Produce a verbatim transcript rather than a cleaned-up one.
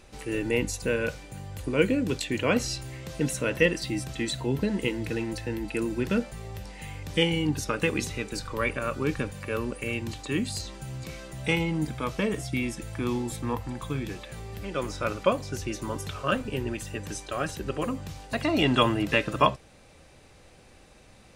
the Manster logo with two dice. And beside that it's used Deuce Gorgon and Gillington Gil Weber. And beside that we just have this great artwork of Gil and Deuce. And above that it says Gil's Not Included. And on the side of the box it says Monster High, and then we just have this dice at the bottom. Okay, and on the back of the box